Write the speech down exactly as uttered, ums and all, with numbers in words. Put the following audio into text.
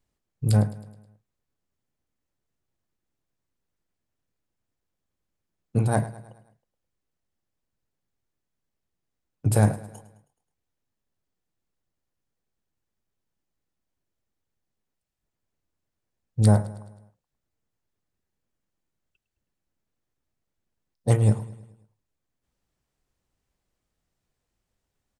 Dạ. Dạ. Dạ. Dạ. Em hiểu.